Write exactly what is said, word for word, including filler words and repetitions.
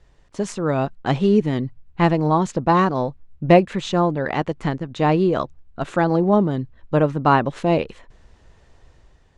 Sisera, a heathen, having lost a battle, begged for shelter at the tent of Jael, a friendly woman, but of the Bible faith.